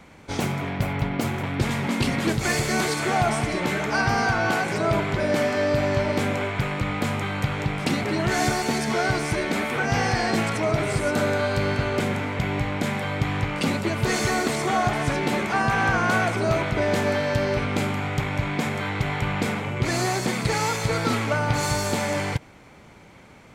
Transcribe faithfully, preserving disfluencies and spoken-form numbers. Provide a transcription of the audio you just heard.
Keep your fingers crossed and your eyes open. Keep your enemies close and your friends closer. Keep your fingers crossed and your eyes open. Live a comfortable life.